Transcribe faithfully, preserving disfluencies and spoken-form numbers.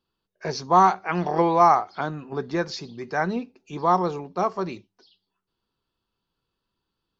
Es va enrolar en l'exèrcit britànic i va resultar ferit.